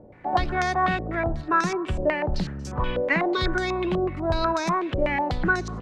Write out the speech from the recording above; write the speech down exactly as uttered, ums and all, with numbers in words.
I get a growth mindset, then my brain will grow and get much